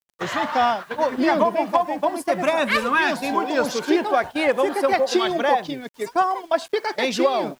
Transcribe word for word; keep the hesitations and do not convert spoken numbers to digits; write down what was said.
Vem cá. Minha, vamos, vamos, vamos, vamos ser breve, não é? Tem muito mosquito aqui, vamos ser um pouco mais breve. Um aqui. Calma, mas fica quietinho. Hein, João?